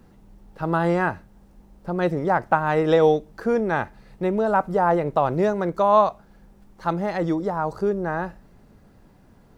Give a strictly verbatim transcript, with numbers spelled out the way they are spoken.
ทำไมอ่ะทำไมถึงอยากตายเร็วขึ้นน่ะในเมื่อรับยาอย่างต่อเนื่องมันก็ทำให้อายุยาวขึ้นนะ